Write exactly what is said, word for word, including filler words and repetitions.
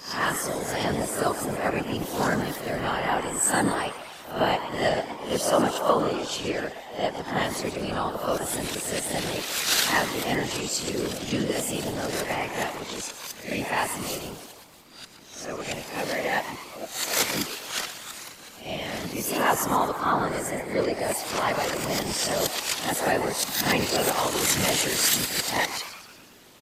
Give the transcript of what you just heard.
hassles and the silks and everything form if they're not out in sunlight. But the, there's so much foliage here that the plants are doing all the photosynthesis, and they have the energy to do this even though they're bagged up, which is very fascinating. So we're going to cover it up. And you see how small the pollen is, and it really does fly by the wind, so that's why we're trying to go to all these measures to protect